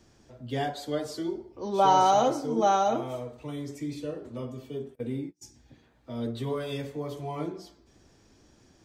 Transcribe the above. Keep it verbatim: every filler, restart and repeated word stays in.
Gap sweatsuit. Love, sweatsuit, love. Uh, Plains t-shirt. Love the fit of these. Uh, Jordan Air Force Ones.